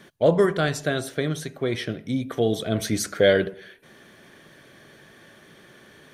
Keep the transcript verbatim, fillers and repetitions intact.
Albert Einstein's famous equation E equals mc squared